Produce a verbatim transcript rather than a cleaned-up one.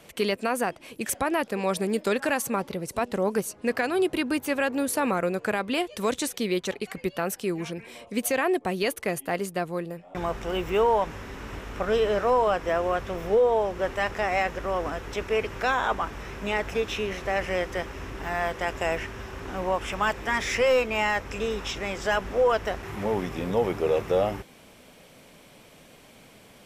лет назад. Экспонаты можно не только рассматривать, потрогать. Накануне прибытия в родную Самару на корабле творческий вечер и капитанский ужин. Ветераны поездкой остались довольны. Мы плывем, природа, вот Волга такая огромная, теперь Кама, не отличишь даже это э, такая же. В общем, отношения отличные, забота. Мы увидели новые города.